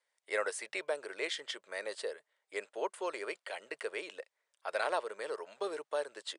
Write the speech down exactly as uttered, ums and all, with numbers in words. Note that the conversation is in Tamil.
என்னோட சிட்டி பேங்க் ரிலேஷன்ஷிப் மேனேஜர் என் போர்ட்ஃபோலியோவை கண்டுக்கவே இல்ல. அதனால அவர் மேல ரொம்ப வெறுப்பா இருந்துச்சு.